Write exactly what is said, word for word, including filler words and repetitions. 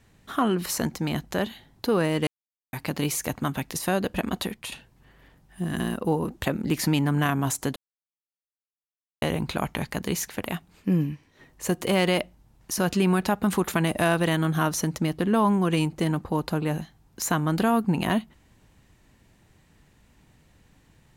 halv centimeter, då är det ökad risk att man faktiskt föder prematurt. Och liksom inom närmaste är det en klart ökad risk för det. Mm. Så att är det så att livmodertappen fortfarande är över en och en halv centimeter lång och det inte är några påtagliga sammandragningar,